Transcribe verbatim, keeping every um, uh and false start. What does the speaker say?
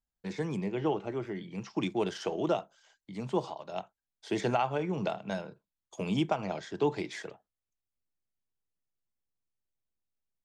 本身你那个肉它就是已经处理过的、熟的，已经做好的，随时拉回来用的，那统一半个小时都可以吃了。